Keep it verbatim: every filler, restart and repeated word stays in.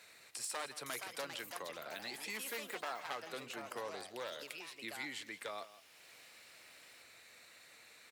decided to make a dungeon crawler. And if you think about how dungeon crawlers work, you've usually got